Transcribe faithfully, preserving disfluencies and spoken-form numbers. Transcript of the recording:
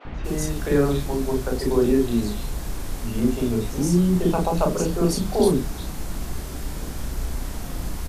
criar uma categoria de, de itens assim e tentar passar para as pessoas cinco cores.